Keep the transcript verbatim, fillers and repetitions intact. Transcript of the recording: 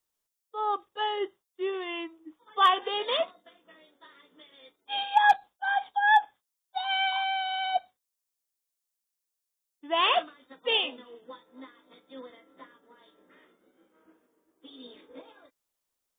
For both doing five minutes? Yes, SpongeBob! Let's sing!